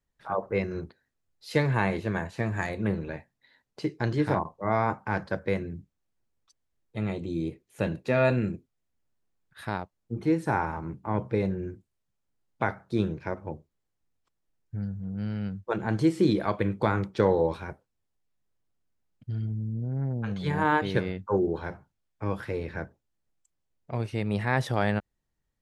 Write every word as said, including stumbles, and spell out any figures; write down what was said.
เอาเป็นเชียงไฮ้ใช่ไหมเชียงไฮ้หนึ่งเลยที่อันที่สองก็อาจจะเป็นยังไงดีเซินเจิ้นครับอันที่สามเอาเป็นปักกิ่งครับผมอืมส่วนอันที่สี่เอาเป็นกวางโจวครับอืมอันที่ห้าโอเคเฉิงตูครับโอเคครับโอเคมีห้าช้อยเนาะ